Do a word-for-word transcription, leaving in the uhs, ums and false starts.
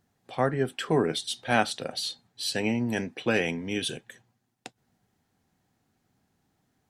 Party of tourists passed us, singing and playing music.